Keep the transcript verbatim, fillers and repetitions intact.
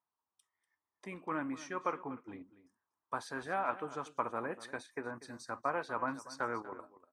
Tinc una missió per complir: passejar a tots els pardalets que es queden sense pares abans de saber volar.